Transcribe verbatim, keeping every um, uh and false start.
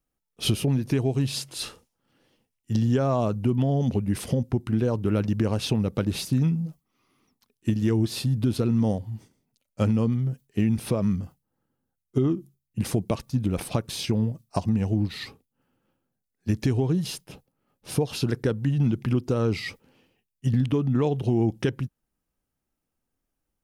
Ce sont des terroristes. Il y a deux membres du Front populaire de la libération de la Palestine. Il y a aussi deux Allemands, un homme et une femme. Eux, ils font partie de la fraction Armée rouge. Les terroristes forcent la cabine de pilotage. Ils donnent l'ordre au capitaine